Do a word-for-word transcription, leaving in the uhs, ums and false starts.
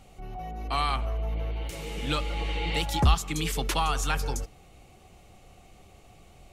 Ah, uh, look, they keep asking me for bars, life got